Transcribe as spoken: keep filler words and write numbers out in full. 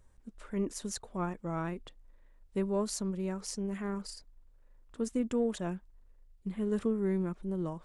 The prince was quite right. There was somebody else in the house. It was their daughter, in her little room up in the loft.